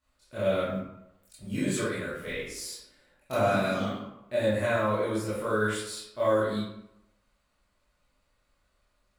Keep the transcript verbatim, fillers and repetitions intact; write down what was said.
um, user interface, um, uh-huh. and how it was the first R E